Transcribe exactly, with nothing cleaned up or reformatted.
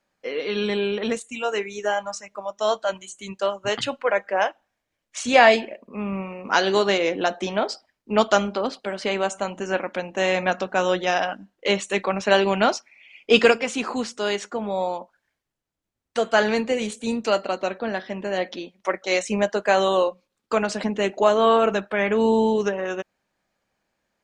el, el- el estilo de vida, no sé, como todo tan distinto. De hecho, por acá sí hay mm, algo de latinos, no tantos, pero sí hay bastantes. De repente me ha tocado ya este, conocer algunos. Y creo que sí, justo es como totalmente distinto a tratar con la gente de aquí, porque sí me ha tocado conocer gente de Ecuador, de Perú, de,